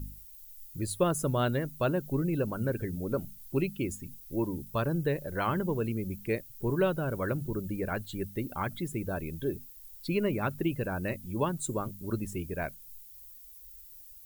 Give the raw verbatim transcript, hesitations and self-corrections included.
விசுவாசமான பல குறுநில மன்னர்கள் மூலம் புலிகேசி ஒரு பரந்த இராணுவ வலிமை மிக்க பொருளாதார வளம் பொருந்திய இராச்சியத்தை ஆட்சி செய்தார் என்று சீன யாத்ரீகரான யுவான்சுவாங் உறுதி செய்கிறார்.